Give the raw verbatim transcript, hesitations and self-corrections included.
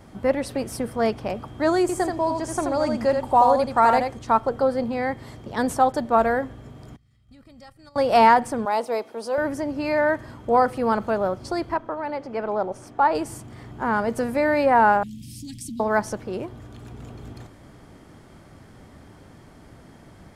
Bittersweet souffle cake. Really simple, simple, just some, some really good, good quality product. product. The chocolate goes in here, the unsalted butter. You can definitely add some raspberry preserves in here, or if you want to put a little chili pepper in it to give it a little spice. Um, it's a very uh, flexible recipe.